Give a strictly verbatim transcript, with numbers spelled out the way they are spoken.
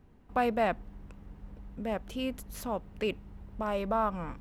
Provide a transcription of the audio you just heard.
ไปแบบแบบที่สอบติดไปบ้างอะ